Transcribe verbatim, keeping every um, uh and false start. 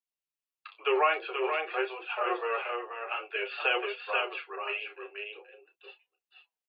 The ranks of the ranks of however, however, and their service remain remain in the documents.